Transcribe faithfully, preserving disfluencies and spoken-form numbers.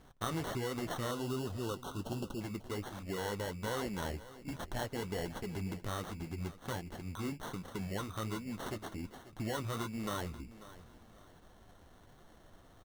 Understand they shine a little helix which indicated the places where at our very night, each pack of eggs had been deposited in the trench in groups of from one hundred sixty to one hundred ninety.